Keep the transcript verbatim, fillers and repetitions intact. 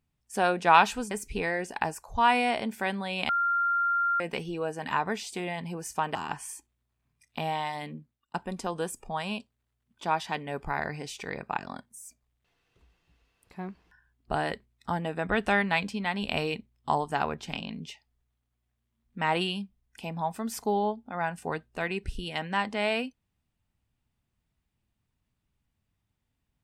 So Josh was his peers as quiet and friendly, and that he was an average student who was fun to us. And up until this point, Josh had no prior history of violence. Okay. But on November third, nineteen ninety-eight, all of that would change. Maddie came home from school around four thirty p.m. that day.